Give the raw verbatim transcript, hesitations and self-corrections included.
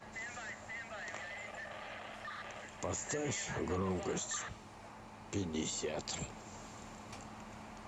Поставь громкость пятьдесят.